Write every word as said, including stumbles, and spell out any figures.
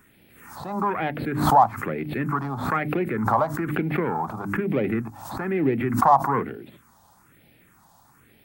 Single-axis swatch plates introduce cyclic and collective control to the two-bladed, semi-rigid prop rotors.